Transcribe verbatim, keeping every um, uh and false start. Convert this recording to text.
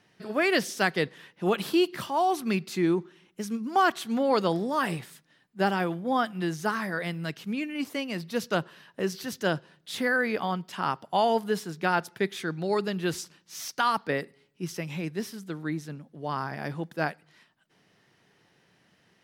Wait a second. What he calls me to is much more the life that I want and desire. And the community thing is just a is just a cherry on top. All of this is God's picture. More than just stop it, he's saying, hey, this is the reason why. I hope that